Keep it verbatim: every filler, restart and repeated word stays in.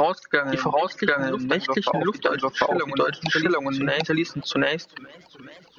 Die vorausgegangenen nächtlichen Luftangriffe auf die deutschen Stellungen hinterließen zunächst